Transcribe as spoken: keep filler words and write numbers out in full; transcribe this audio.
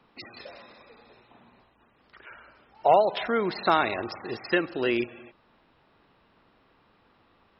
All true science is simply